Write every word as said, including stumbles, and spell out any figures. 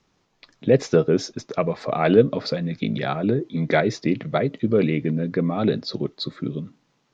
Letzteres ist aber vor allem auf seine geniale, ihm geistig weit überlegene Gemahlin zurückzuführen.